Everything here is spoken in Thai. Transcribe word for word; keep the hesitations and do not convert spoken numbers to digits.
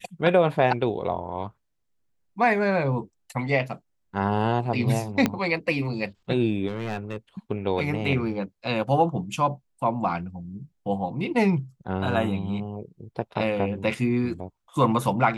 ไม่โดนแฟนดุหรอไม่ไม่ไม่ผมทำแยกครับอ่าตีทำมือ แยกเนาะ ไม่งั้นตีมือกันเออไม่งั้นเนี่ยคุณโดไม่งั้นนแน่ตีมือกันเออเพราะว่าผมชอบความหวานของหัวหอมนิดนึงอ่อะไรอย่างานี้จะเออกัดกันแต่คือแบบส่วนผสมหลัก